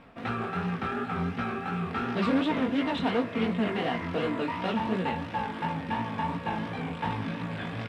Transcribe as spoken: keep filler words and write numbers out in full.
Nos hemos ofrecido salud y enfermedad por el doctor Febrero.